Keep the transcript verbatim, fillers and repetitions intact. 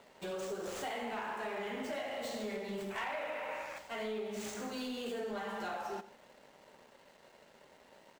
You'll setting back down into it, pushing your knees out, and then you're squeezing left up. So